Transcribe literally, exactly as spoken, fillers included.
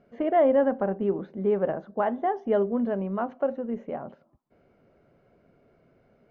La cacera era de perdius, llebres, guatlles i alguns animals perjudicials.